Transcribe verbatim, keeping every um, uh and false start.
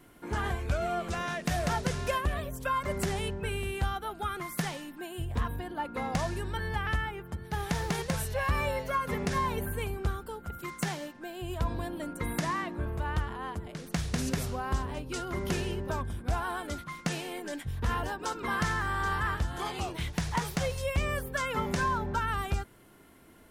Love like this. Other guys try to take me, you're the one who saved me. I feel like I owe you my life. And as strange as it may seem, I'll go if you take me. I'm willing to sacrifice. And that's why you keep on running in and out of my mind.